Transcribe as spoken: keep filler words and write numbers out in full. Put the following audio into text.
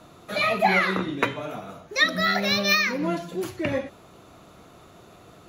Oh, tu l'as mis, mais pas là. Mais moi, je trouve que...